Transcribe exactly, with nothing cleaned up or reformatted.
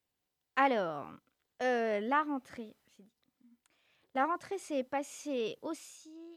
Alors, euh, la rentrée, j'ai dit. La rentrée s'est passée aussi